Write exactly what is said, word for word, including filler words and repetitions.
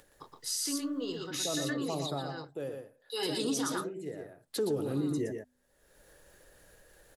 心理和生理上的对对影响理解，这个我能理解。